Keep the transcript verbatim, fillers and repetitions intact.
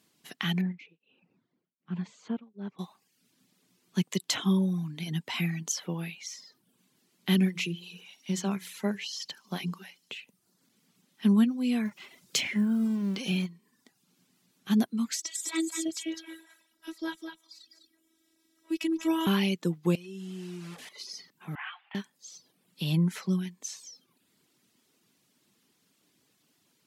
of energy on a subtle level, like the tone in a parent's voice. Energy is our first language. And when we are tuned in on the most sensitive of levels, we can ride the waves around us, influence,